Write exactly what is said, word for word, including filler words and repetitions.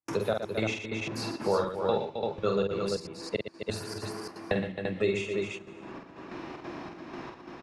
the foundations for all abilities and innovation.